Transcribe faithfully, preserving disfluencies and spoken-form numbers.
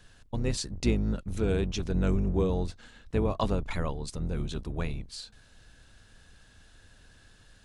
On this dim verge of the known world, there were other perils than those of the waves.